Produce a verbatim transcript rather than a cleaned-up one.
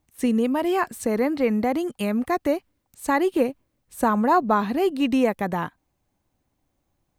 Cinema ᱨᱮᱭᱟᱜ ᱥᱮᱹᱨᱮᱹᱧ rendering ᱮᱢ ᱠᱟᱛᱮ ᱥᱟᱹᱨᱤᱜᱮ ᱥᱟᱢᱲᱟᱣ ᱵᱟᱦᱨᱮᱭ ᱜᱤᱰᱤ ᱟᱠᱟᱫᱟ ᱾